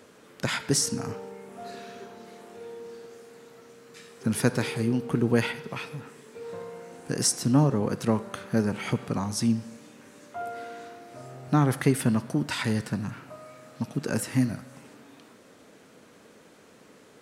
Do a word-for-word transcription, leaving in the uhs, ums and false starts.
تحبسنا، تنفتح عيون كل واحد واحدة لاستنارة وإدراك هذا الحب العظيم. نعرف كيف نقود حياتنا، نقود أذهاننا